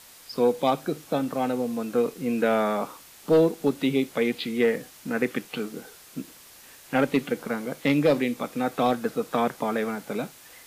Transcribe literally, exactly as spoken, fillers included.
So Pakistan ராணுவம் வந்து இந்த போர் ஒத்திகை பயிற்சியை நடைபெற்று நடத்திட்டு இருக்கிறாங்க. எங்க அப்படின்னு பார்த்தோன்னா தார் டிச தார் பாலைவனத்துல